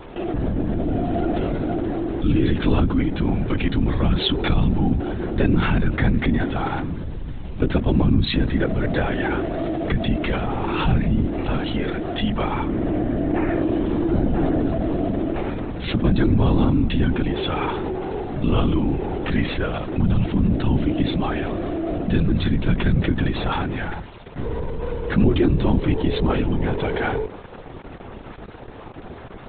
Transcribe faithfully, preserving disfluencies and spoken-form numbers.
Lirik lagu itu begitu merasuk kalbu dan menghadirkan kenyataan betapa manusia tidak berdaya ketika hari akhir tiba. Sepanjang malam dia gelisah. Lalu Krista menelpon Taufik Ismail dan menceritakan kegelisahannya. Kemudian Taufik Ismail mengatakan,